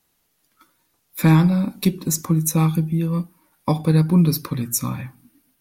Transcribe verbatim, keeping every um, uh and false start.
Ferner gibt es Polizeireviere auch bei der Bundespolizei.